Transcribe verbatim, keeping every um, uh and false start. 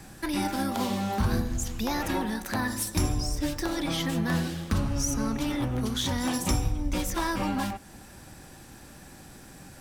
Bientôt leur trace et sur tous les chemins, ensemble ils pourchassent des soirs au matin.